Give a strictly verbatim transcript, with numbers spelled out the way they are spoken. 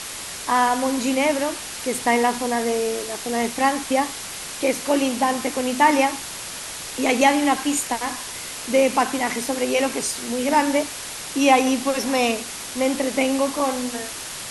a Montenegro, que está en la zona de, la zona de Francia, que es colindante con Italia, y allí había una pista de patinaje sobre hielo que es muy grande, y ahí pues me, me entretengo con